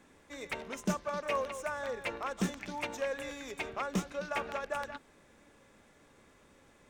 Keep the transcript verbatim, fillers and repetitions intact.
Me stop a roadside, I drink two jelly, a little after that.